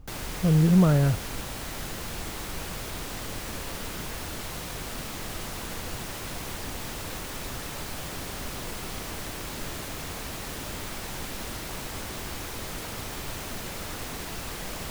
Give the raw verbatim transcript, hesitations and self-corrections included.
ทำนี้ทำไมอ่ะ